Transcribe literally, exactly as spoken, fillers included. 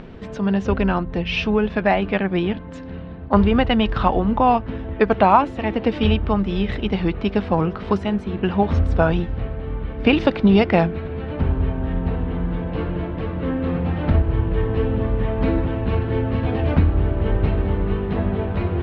zu einem sogenannten Schulverweigerer wird und wie man damit umgehen kann, über das reden Philipp und ich in der heutigen Folge von Sensibel hoch zwei. Viel Vergnügen!